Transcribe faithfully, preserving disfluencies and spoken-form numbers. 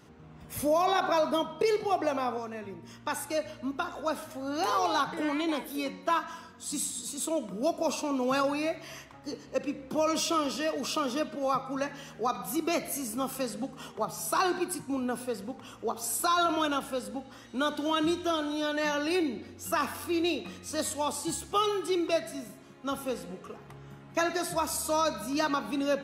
Faut la pral gan pile problème avant Neline parce que m'pas croire frère la connaît dans qui état si si son gros cochon noir et puis Paul changer ou changer pour couler ou a dit bêtises dans Facebook ou a sale petit monde dans Facebook ou a sale moi dans Facebook dans trois ni temps ni en Neline ça fini c'est soit suspend dit bêtises dans Facebook là quel que soit ça dit m'a venir